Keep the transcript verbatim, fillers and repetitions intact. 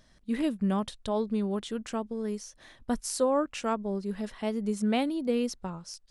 You have not told me what your trouble is, but sore trouble you have had these many days past.